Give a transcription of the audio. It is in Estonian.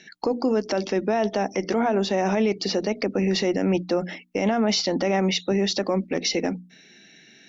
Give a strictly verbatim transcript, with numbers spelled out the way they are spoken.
Kokkuvõtvalt võib öelda, et roheluse ja hallituse tekkepõhjuseid on mitu ja enamasti on tegemist põhjuste kompleksiga.